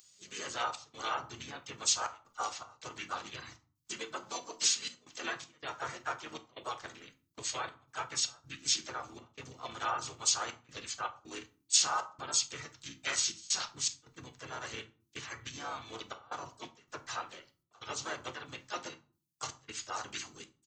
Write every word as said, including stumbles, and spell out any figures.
इतनी अजाब मुराद दुनिया के मसाइब आफात और बीमारियां हैं जिन्हें बंदों को इसलिए मुब्तला किया जाता है ताकि वो तौबा कर ले। तो फारिका के साथ भी इसी तरह हुआ कि वो अमराज और मसाइब में गिरफ्तार हुए। सात बरस कहत की ऐसी सख्त मुसीबत में मुब्तला रहे कि हड्डियां मुर्दार और कुत्ते तक खा गए। गज़वा बदर में कत्ल और गिरफ्तार भी हुए।